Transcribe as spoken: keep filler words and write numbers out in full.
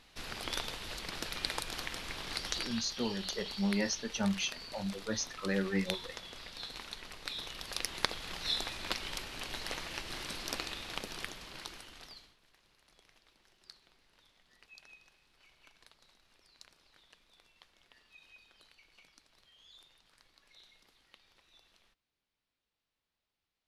In storage at Moyasta Junction on the West Clare Railway.